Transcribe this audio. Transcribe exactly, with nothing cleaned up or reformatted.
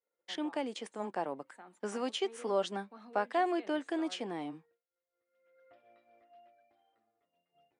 большим количеством коробок. Звучит сложно, пока мы только начинаем.